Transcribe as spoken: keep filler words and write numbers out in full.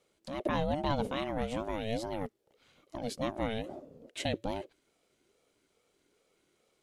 I probably wouldn't be able to find a original very easily, or at least not very cheaply.